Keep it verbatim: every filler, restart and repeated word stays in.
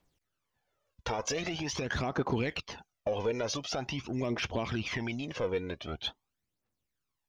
Tatsächlich ist der Krake korrekt, auch wenn das Substantiv umgangssprachlich feminin verwendet wird.